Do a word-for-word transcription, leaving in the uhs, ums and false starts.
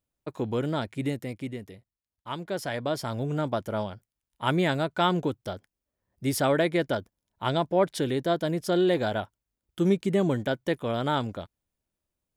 खबर ना कितें तें कितें तें. आमकां सायबा सांगूंक ना पात्रांवान. आमी हांगां काम कोत्तात. दिसावड्याक येतात, हांगां पोट चलयतात आनी चल्ले घारा. तुमी कितें म्हणटात तें कळना आमकां.